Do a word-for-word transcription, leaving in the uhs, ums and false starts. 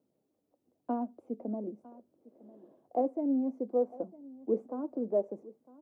A psicanalista. Essa é a minha situação. O status dessa